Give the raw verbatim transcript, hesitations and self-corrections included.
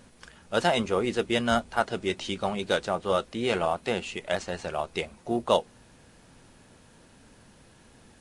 而在 Android 这边呢，它特别提供一个叫做 D L S S L 点 Google。